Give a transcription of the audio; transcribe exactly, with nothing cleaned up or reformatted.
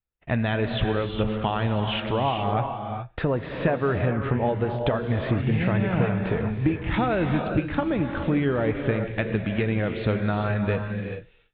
And that is sort of the final straw to like sever him from all this darkness he's been yeah. trying to cling to. Because it's becoming clear, I think, at the beginning of episode nine that